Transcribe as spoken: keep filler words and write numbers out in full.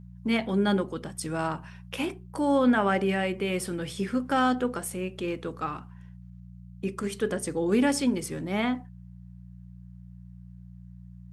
ね、女の子たちは結構な割合でその皮膚科とか整形とか行く人たちが多いらしいんですよね。